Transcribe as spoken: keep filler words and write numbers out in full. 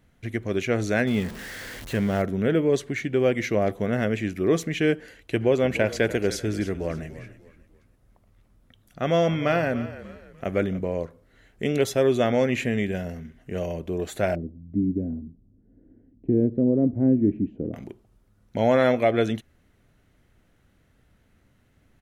که پادشاه زنیه که مردونه لباس پوشیده و اگه شوهر کنه همه چیز درست میشه که بازم شخصیت قصه زیر بار نمیره. اما من اولین بار این قصه رو زمانی شنیدم یا درست‌تر دیدم که احتمالاً پنج یا شش سالم بود. مامانم قبل از این